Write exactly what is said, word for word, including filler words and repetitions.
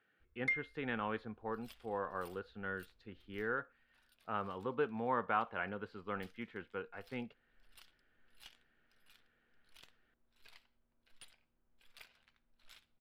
interesting and always important for our listeners to hear um, a little bit more about that. I know this is Learning Futures, but I think